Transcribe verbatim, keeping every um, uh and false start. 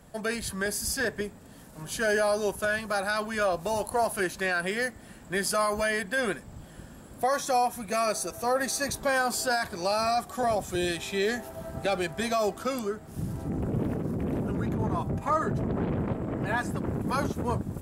Long Beach, Mississippi. I'm going to show y'all a little thing about how we uh, boil crawfish down here, and this is our way of doing it. First off, we got us a thirty-six pound sack of live crawfish here. Got me a big old cooler, and we're going to purge them. And that's the most